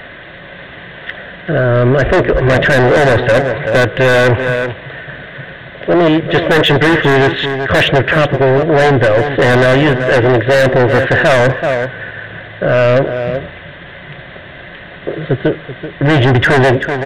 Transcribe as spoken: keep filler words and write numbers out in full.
Um, I think my time is almost up, but uh, let me just mention briefly this question of tropical rain belts, and I'll use as an example the Sahel. Uh, it's a region between the